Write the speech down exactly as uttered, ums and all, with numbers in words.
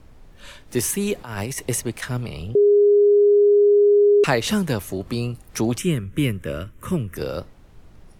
The sea ice is becoming 海上的浮冰逐渐变得空格